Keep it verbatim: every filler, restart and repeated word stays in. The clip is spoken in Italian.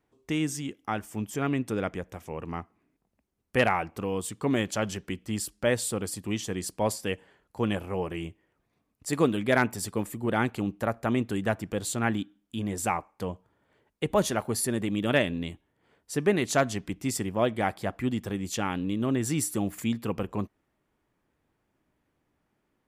tesi al funzionamento della piattaforma. Peraltro, siccome ChatGPT spesso restituisce risposte con errori, secondo il garante si configura anche un trattamento di dati personali inesatto. E poi c'è la questione dei minorenni. Sebbene ChatGPT si rivolga a chi ha più di tredici anni, non esiste un filtro per controllare